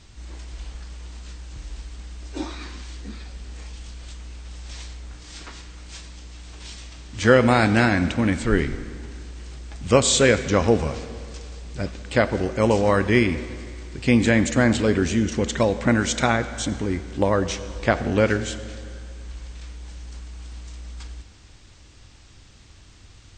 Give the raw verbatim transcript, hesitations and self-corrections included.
Jeremiah nine twenty-three. Thus saith Jehovah. That capital L O R D. The King James translators used what's called printer's type, simply large capital letters.